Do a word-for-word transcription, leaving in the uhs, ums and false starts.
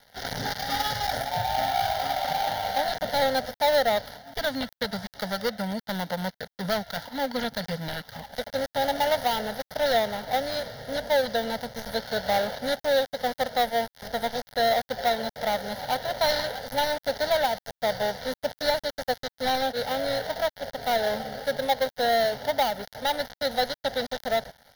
Czekają na to cały rok. Kierowniczka dodatkowego domu samopomocy w Suwałkach, Małgorzata Biednelka. Dziewczyny są namalowane, wystrojone. Oni nie pójdą na taki zwykły bal. Nie czują się komfortowo w towarzystwie osób pełnosprawnych. A tutaj znają się tyle lat z sobą, więc te przyjaźnie się zacieśniają i oni po prostu czekają, kiedy mogą się pobawić. Mamy dzisiaj dwadzieścia pięć lat